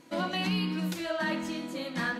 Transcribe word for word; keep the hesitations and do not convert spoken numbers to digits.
I'll make you feel like cheating.